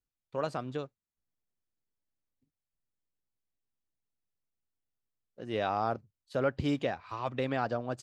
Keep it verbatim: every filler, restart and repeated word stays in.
थोड़ा समझो। अरे यार, चलो ठीक है, हाफ डे में आ जाऊंगा।